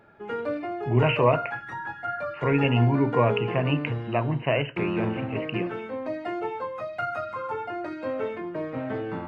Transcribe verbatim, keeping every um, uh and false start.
Gurasoak, Freuden ingurukoak izanik, laguntza eske joan zitzaizkion.